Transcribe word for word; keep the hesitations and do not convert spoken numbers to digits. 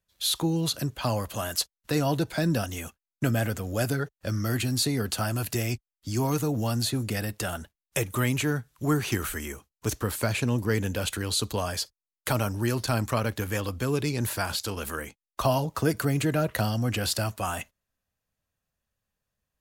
Schools and power plants, they all depend on you. No matter the weather, emergency, or time of day, you're the ones who get it done. At Grainger, we're here for you with professional-grade industrial supplies. Count on real-time product availability and fast delivery. Call, click Grainger dot com, or just stop by.